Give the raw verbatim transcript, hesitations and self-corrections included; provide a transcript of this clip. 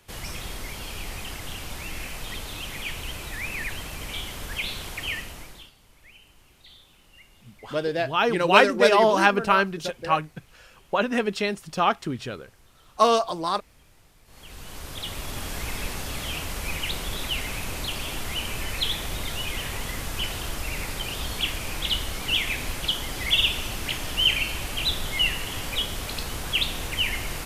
Whether that why you know, why whether, did they all have a time not, to ch talk? Why did they have a chance to talk to each other? Uh, a lot. Of